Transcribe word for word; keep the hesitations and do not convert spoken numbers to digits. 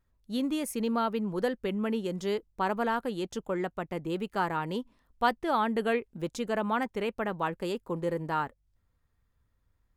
இந்திய சினிமாவின் முதல் பெண்மணி என்று பரவலாக ஏற்றுக்கொள்ளப்பட்ட தேவிகா ராணி பத்து ஆண்டுகள் வெற்றிகரமான திரைப்பட வாழ்க்கையைக் கொண்டிருந்தார்.